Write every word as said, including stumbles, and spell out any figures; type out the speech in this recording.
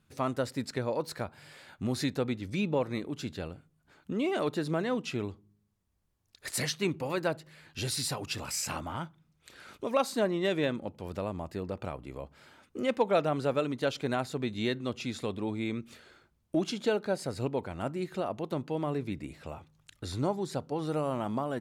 fantastického ocka. Musí to byť výborný učiteľ. Nie, otec ma neučil. Chceš tým povedať, že si sa učila sama? No vlastne ani neviem, odpovedala Matilda pravdivo. Nepokladám za veľmi ťažké násobiť jedno číslo druhým. Učiteľka sa zhlboka nadýchla a potom pomaly vydýchla. Znovu sa pozrela na malé